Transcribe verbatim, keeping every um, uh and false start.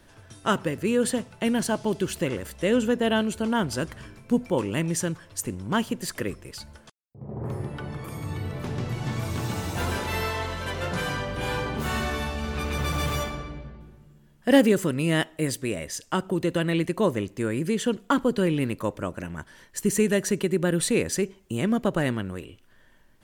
Απεβίωσε ένας από τους τελευταίους βετεράνους των Άντζακ που πολέμησαν στη μάχη της Κρήτης. Ραδιοφωνία Ες Μπι Ες. Ακούτε το αναλυτικό δελτίο ειδήσεων από το ελληνικό πρόγραμμα. Στη σύνταξη και την παρουσίαση η Έμα Παπαεμμανουήλ.